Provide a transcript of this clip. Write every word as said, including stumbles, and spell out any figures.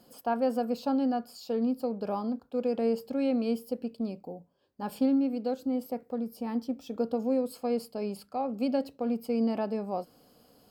Stawia zawieszony nad strzelnicą dron, który rejestruje miejsce pikniku. Na filmie widoczne jest, jak policjanci przygotowują swoje stoisko, widać policyjne radiowozy.